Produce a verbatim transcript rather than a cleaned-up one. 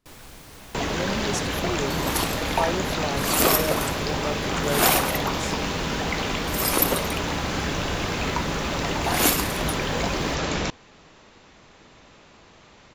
When he was defeated, Firefly fired one of the Dragon Balls.